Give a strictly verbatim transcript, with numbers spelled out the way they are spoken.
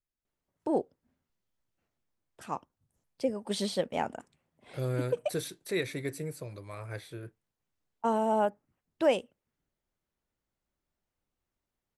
不，好，这个故事是什么样的？呃，这是这也是一个惊悚的吗？还是呃，对，